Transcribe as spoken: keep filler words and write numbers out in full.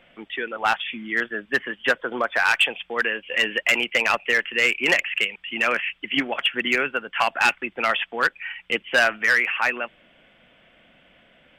to in the last few years is this is just as much an action sport as, as anything out there today in X Games. You know, if, if you watch videos of the top athletes in our sport, it's a very high level